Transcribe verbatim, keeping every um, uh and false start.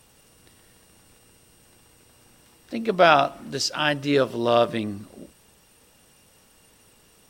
Think about this idea of loving.